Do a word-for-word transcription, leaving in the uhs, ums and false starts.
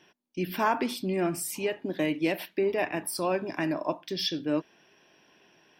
Die farbig nuancierten Reliefbilder erzeugen eine optische Wirkung.